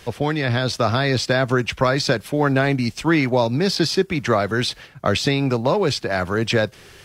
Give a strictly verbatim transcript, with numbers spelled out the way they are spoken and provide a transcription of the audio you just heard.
California has the highest average price at four ninety-three, while Mississippi drivers are seeing the lowest average at